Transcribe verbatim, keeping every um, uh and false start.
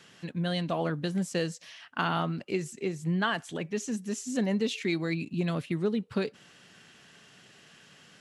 million dollar businesses um, is is nuts. Like this is this is an industry where you, you know, if you really put